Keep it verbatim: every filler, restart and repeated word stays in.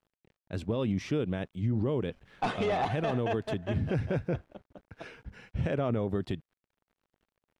as well you should, Matt. You wrote it. Uh, yeah. head on over to head on over to